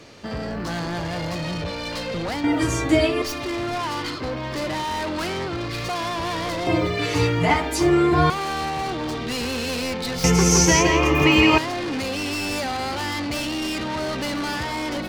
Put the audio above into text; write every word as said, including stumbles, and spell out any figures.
When this day is through, I hope that I will find that tomorrow will be just the same for you and me. All I need will be mine if